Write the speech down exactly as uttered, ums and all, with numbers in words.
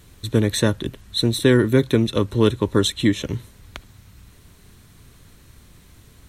has been accepted, since they are victims of political persecution.